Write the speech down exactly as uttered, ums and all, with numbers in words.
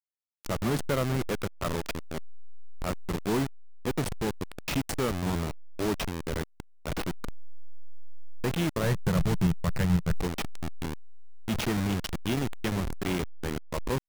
С одной стороны, это хороший способ, а с другой, это способ учиться, но на очень дорогие ошибки. Такие проекты работают, пока не закончатся. И чем меньше денег, тем острее встает вопрос